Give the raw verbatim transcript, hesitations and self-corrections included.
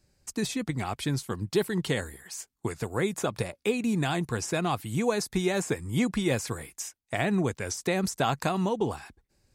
to shipping options from different carriers with rates up to eighty-nine percent off U S P S and U P S rates. And with the Stamps dot com mobile app.